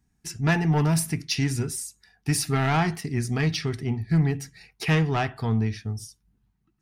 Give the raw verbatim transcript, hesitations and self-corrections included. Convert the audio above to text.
Many monastic cheeses, this variety is matured in humid, cave-like conditions.